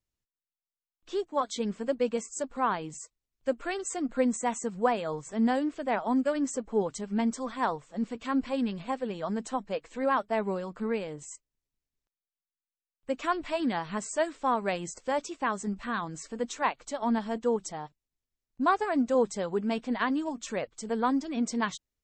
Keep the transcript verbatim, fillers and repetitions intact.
Keep watching for the biggest surprise. The Prince and Princess of Wales are known for their ongoing support of mental health and for campaigning heavily on the topic throughout their royal careers. The campaigner has so far raised thirty thousand pounds for the trek to honour her daughter. Mother and daughter would make an annual trip to the London International